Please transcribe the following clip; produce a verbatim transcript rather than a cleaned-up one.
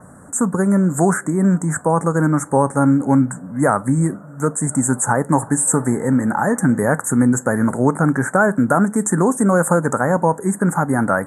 zu bringen. Wo stehen die Sportlerinnen und Sportler und ja, wie wird sich diese Zeit noch bis zur W M in Altenberg, zumindest bei den Rotlern, gestalten? Damit geht sie los, die neue Folge Dreierbob. Ich bin Fabian Deik.